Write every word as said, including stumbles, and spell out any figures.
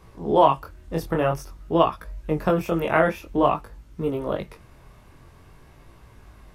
Loch is pronounced loch and comes from the Irish loch, meaning lake.